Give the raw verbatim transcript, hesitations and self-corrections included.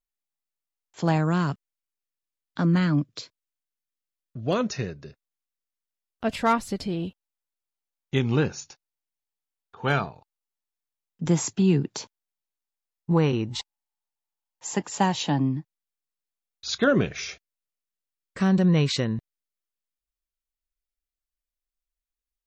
Flare up. Amount. Wanted. Atrocity. Enlist. Quell. Dispute. Wage. Succession. Skirmish. Condemnation.